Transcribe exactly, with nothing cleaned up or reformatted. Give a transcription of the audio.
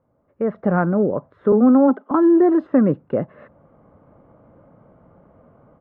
efter han åt, så hon åt alldeles för mycket.